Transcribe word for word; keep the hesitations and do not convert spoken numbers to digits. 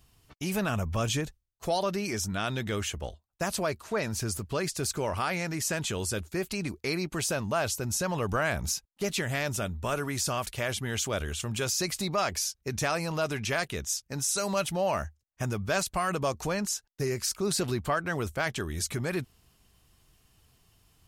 Even on a budget, quality is non-negotiable. That's why Quince is the place to score high-end essentials at fifty to eighty percent less than similar brands. Get your hands on buttery soft cashmere sweaters from just sixty bucks, Italian leather jackets, and so much more. And the best part about Quince, they exclusively partner with factories committed